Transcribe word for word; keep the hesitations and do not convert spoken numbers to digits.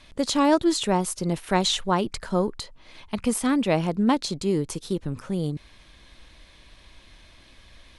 The child was dressed in a fresh white coat, and Cassandra had much ado to keep him clean.